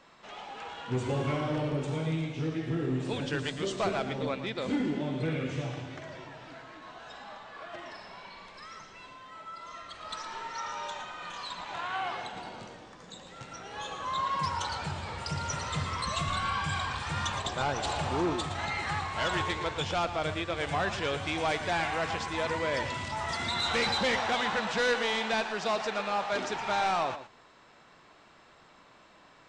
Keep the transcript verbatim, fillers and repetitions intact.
Oh, Jeremy Cruz pa, napituan dito. Nice move. Everything but the shot para dito kay Marcio. T Y Tang rushes the other way. Big pick coming from Jeremy, and that results in an offensive foul.